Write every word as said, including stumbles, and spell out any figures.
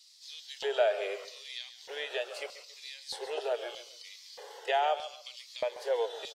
आहे पूर्वी ज्यांची सुरू झाली त्या बाबतीत